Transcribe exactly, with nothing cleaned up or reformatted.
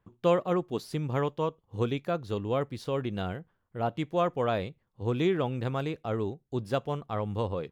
উত্তৰ আৰু পশ্চিম ভাৰতত হোলিকাক জ্বলোৱাৰ পিছৰ দিনাৰ ৰাতিপুৱাৰ পৰাই হোলীৰ ৰং-ধেমালি আৰু উদযাপন আৰম্ভ হয়।